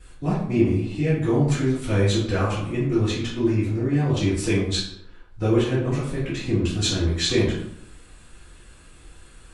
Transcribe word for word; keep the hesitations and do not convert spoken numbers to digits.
Like Mimi, he had gone through the phase of doubt and inability to believe in the reality of things, though it had not affected him to the same extent.